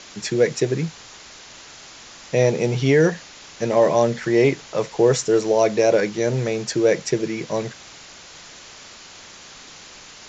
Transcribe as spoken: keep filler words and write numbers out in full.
to activity. And in here, in our on create, of course, there's log data again, main to activity on